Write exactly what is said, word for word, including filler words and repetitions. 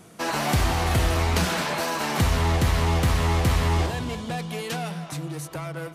Let me back it up to the start of